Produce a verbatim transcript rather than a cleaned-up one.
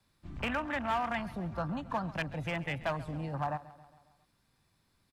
El hombre no ahorra insultos ni contra el presidente de Estados Unidos, Barack